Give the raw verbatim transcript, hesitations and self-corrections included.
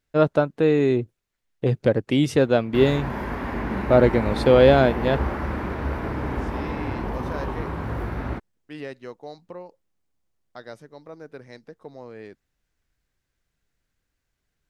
bastante experticia también para que no se vaya a dañar. Sí, o sea, es que, pilla, yo compro, acá se compran detergentes como de